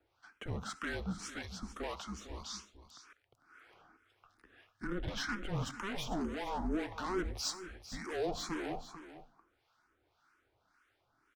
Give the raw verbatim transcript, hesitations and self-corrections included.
to experience states of consciousness. In addition to his personal one-on-one guidance, he also